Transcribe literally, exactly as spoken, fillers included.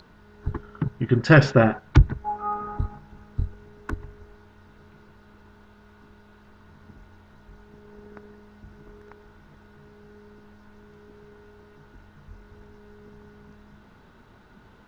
You can test that.